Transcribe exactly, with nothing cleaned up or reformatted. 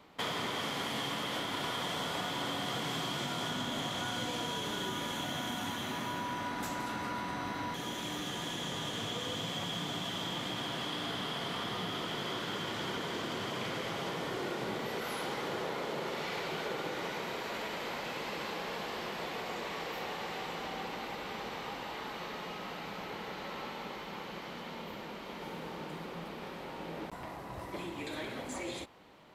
Linie dreiundsiebzig.